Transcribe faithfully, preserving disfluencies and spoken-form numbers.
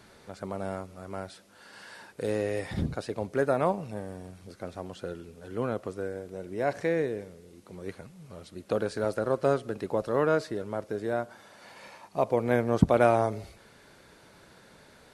Una semana, además, eh, casi completa, ¿no? Eh, descansamos el, el lunes después de, del viaje y, como dije, ¿no? Las victorias y las derrotas, veinticuatro horas, y el martes ya a ponernos para...